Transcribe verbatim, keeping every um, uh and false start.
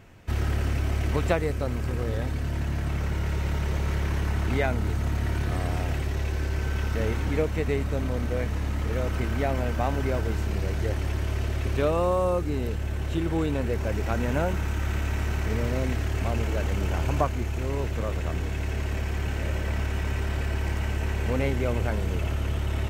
돗자리 했던 그거예요. 이양기. 어, 이제 이렇게 돼 있던 분들 이렇게 이양을 마무리하고 있습니다. 이제 저기 길 보이는 데까지 가면은 이거는 마무리가 됩니다. 한 바퀴 쭉 돌아서 갑니다. 네. 모네이비 영상입니다.